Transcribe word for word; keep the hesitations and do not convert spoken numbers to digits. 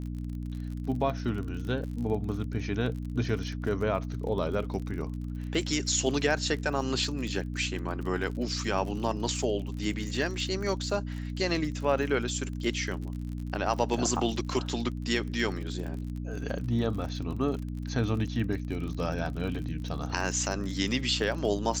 Bu başrolümüzde babamızın peşine dışarı çıkıyor ve artık olaylar kopuyor. Peki sonu gerçekten anlaşılmayacak bir şey mi? Hani böyle uf ya bunlar nasıl oldu diyebileceğim bir şey mi, yoksa genel itibariyle öyle sürüp geçiyor mu? Hani a babamızı ya, bulduk kurtulduk diye diyor muyuz yani? Ya, diyemezsin onu. Sezon ikiyi bekliyoruz daha, yani öyle diyeyim sana. Ha, sen yeni bir şey ama olmaz